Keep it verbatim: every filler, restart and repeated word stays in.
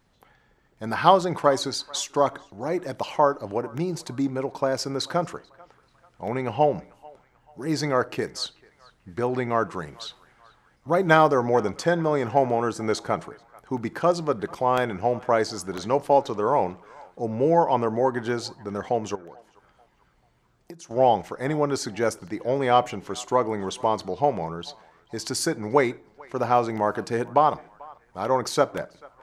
And the housing crisis struck right at the heart of what it means to be middle class in this country. Owning a home, raising our kids, building our dreams. Right now, there are more than ten million homeowners in this country who, because of a decline in home prices that is no fault of their own, owe more on their mortgages than their homes are worth. It's wrong for anyone to suggest that the only option for struggling responsible homeowners is to sit and wait for the housing market to hit bottom. I don't accept that.